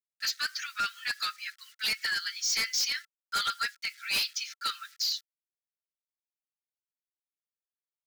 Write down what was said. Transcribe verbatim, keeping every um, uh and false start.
Es pot trobar una còpia completa de la llicència a la web de Creative Commons.